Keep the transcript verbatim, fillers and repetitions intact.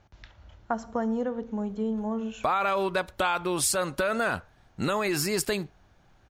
А спланировать мой день можешь? Para o deputado Santana, não existem